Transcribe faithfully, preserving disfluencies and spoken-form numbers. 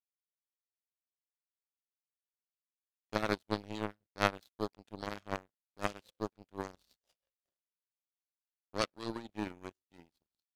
God has been here. God has spoken to my heart. God has spoken to us. What will we do with Jesus?